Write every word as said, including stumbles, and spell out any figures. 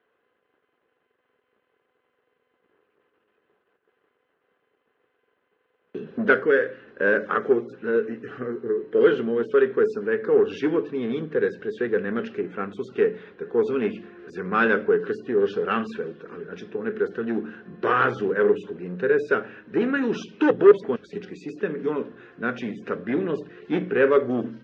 Dakle, ako povežemo ove stvari koje sam rekao, životni je interes pre svega Nemačke i Francuske, takozvanih zemalja koje je krstio još Rumsfeld, ali znači to one predstavljaju bazu evropskog interesa, da imaju što bolji sistem i ono, znači stabilnost i prevagu